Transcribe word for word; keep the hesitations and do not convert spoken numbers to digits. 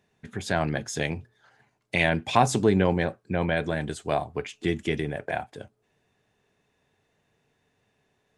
for sound mixing, and possibly Nomad, Nomadland as well, which did get in at BAFTA.